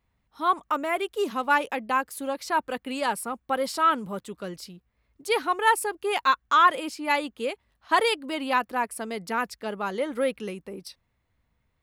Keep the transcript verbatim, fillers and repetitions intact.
हम अमेरिकी हवाई अड्डाक सुरक्षा प्रक्रियासँ परेशान भऽ चुकल छी जे हमरासभकेँ आ आर एशियाई के हरेक बेर यात्राक समय जाँच करबा लेल रोकि लैत अछि।